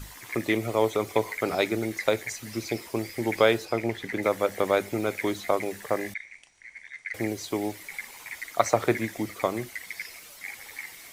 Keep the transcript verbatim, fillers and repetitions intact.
von dem heraus einfach meinen eigenen Zeichenstil ein bisschen gefunden, wobei ich sagen muss, ich bin da bei weitem nicht, wo ich sagen kann, das ist so eine Sache, die ich gut kann.